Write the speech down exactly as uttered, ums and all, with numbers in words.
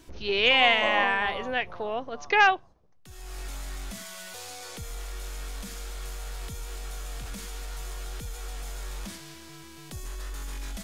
Yeah, isn't that cool? Let's go.